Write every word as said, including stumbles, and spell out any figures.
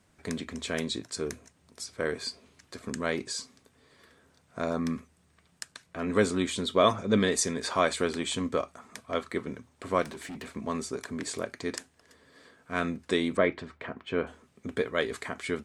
and you can change it to, to various different rates. Um, and resolution as well. At the minute it's in its highest resolution, but I've given provided a few different ones that can be selected. And the rate of capture, the bit rate of capture of